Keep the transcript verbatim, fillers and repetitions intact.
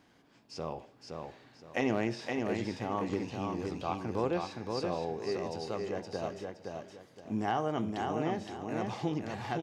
So, so, so. Anyways, anyways, as you can tell, I'm getting heated as I'm talking about it. So it's a subject that, now that I'm doing it, and I've only been